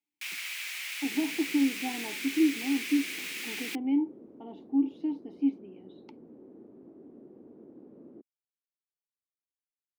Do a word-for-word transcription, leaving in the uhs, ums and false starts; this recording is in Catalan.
Es va especialitzar en el ciclisme en pista, concretament a les curses de sis dies.